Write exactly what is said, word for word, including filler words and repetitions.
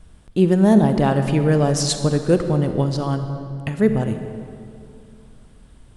Even then, I doubt if he realizes what a good one it was on everybody.